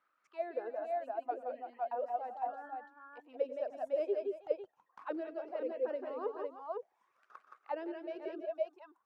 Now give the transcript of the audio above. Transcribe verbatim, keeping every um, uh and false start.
scared us, thinking outside time, if he makes that mistake, I'm going to go ahead and cut him off, and I'm going to make him, make him